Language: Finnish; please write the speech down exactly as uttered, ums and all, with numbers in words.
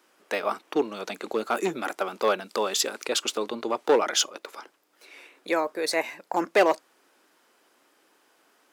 ei vaan tunnu jotenkin kuitenkaan ymmärtävän toinen toisiaan, että keskustelu tuntuu vaan polarisoituvan. Joo, kyllä se on pelottaa.